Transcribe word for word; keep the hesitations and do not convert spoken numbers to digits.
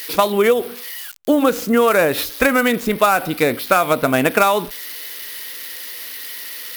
falo eu, uma senhora extremamente simpática que estava também na crowd.